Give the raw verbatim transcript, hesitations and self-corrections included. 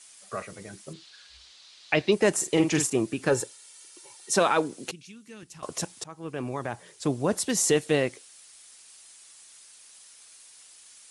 brush up against them. I think that's interesting because, so I, could you go tell, t- talk a little bit more about, so what specific